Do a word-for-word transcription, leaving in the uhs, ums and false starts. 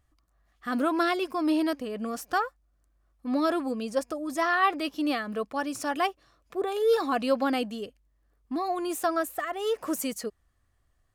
हाम्रो मालीको मेहनत हेर्नुहोस् त! मरुभूमि जस्तो उजाड देखिने हाम्रो परिसरलाई पुरै हरियो बनाइदिए। म उनीसँग साह्रै खुसी छु।